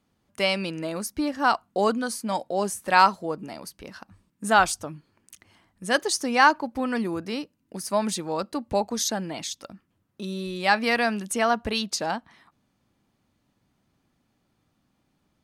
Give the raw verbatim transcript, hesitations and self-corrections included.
temi neuspjeha, odnosno o strahu od neuspjeha. Zašto? Zato što jako puno ljudi u svom životu pokuša nešto. I ja vjerujem da cijela priča